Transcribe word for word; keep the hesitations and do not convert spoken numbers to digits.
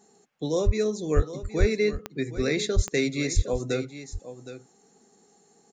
Pluvials were equated with glacial stages of the